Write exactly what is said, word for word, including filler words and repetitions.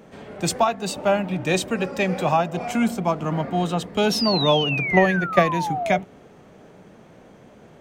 Despite this apparently desperate attempt to hide the truth about Ramaphosa's personal role in deploying the cadres who captured